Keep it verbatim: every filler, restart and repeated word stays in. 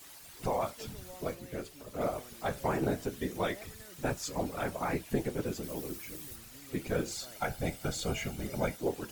thought, like, because uh, I find that to be like, that's, um, I, I think of it as an illusion, because I think the social media, like what we're